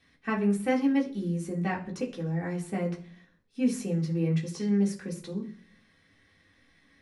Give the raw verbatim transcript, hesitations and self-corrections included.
Having set him at ease in that particular, I said, "You seem to be interested in Miss Cristal."